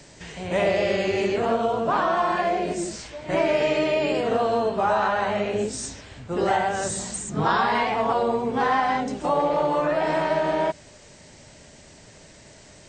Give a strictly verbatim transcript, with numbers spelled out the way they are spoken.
Edelweiss, Edelweiss, bless my homeland forever.